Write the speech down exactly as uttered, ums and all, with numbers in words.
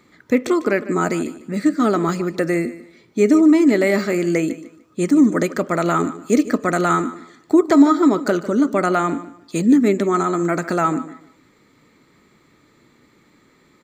Petrograd மாறி வெகு காலமாகிவிட்டது. எதுவுமே நிலையாக இல்லை. எதுவும் உடைக்கப்படலாம், எரிக்கப்படலாம், கூட்டமாக மக்கள் கொல்லப்படலாம், என்ன வேண்டுமானாலும் நடக்கலாம்.